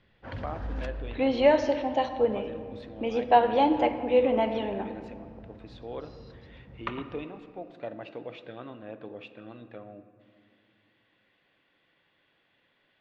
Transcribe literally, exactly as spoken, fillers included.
Plusieurs se font harponner, mais ils parviennent à couler le navire humain. E tô indo aos poucos, cara, mas tô gostando, né? Tô gostando, então